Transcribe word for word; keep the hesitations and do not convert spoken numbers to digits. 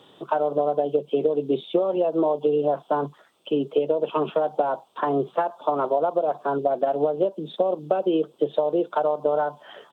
قرار دارد. اگر تعداد بسیاری از مهاجرین هستند که تعدادشان شاید به پانصد خانواده برسند و در وضعیت بسیار بد اقتصادی قرار دارد